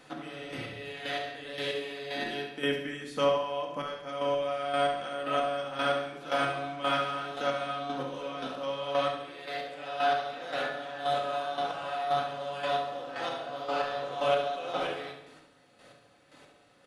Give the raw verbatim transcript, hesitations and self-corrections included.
ติปิโสภะคะวะอะระหังสัมมาสัมพุทโธ